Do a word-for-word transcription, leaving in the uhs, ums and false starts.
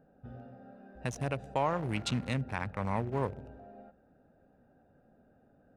has had a far-reaching impact on our world.